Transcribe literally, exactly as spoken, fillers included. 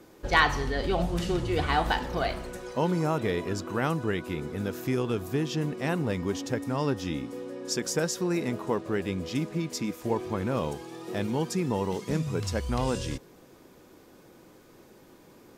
价值的用户数据还有反馈。Omiyage is groundbreaking in the field of vision and language technology, successfully incorporating G P T four point oh and multimodal input technology.